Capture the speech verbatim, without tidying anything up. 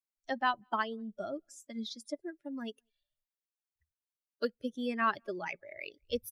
about buying books that is just different from like like picking it out at the library. It's